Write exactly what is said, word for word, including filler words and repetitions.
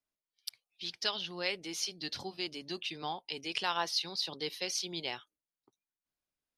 Victor Jouët décide de trouver des documents et déclarations sur des faits similaires.